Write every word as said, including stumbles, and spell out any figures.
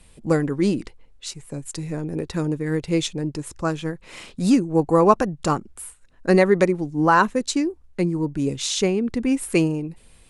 Learn to read, she says to him in a tone of irritation and displeasure. You will grow up a dunce, and everybody will laugh at you, and you will be ashamed to be seen.